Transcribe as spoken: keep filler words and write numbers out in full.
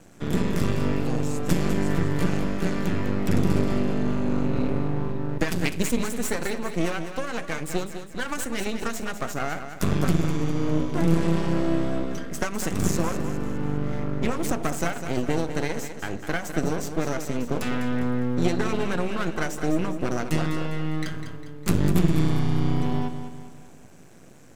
Perfectísimo, este es el ritmo que lleva toda la canción. Nada más en el intro hace una pasada. Estamos en sol y vamos a pasar el dedo tres al traste dos, cuerda cinco, y el dedo número uno al traste uno, cuerda cuatro.